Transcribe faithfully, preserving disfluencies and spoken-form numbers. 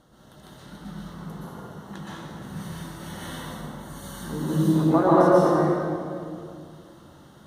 Agora